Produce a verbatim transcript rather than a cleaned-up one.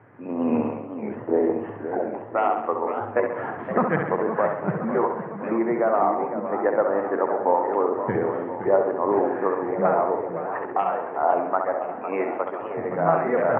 Mm, sei stato li regalavo immediatamente dopo poco, mi piace, non lo uso, li regalavo ai magazzinieri, facevo i regali.